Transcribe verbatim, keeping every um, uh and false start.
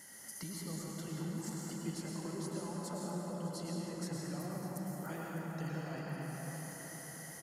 Dies war für Triumph die bisher größte Anzahl an produzierten Exemplaren in einer der Reihe.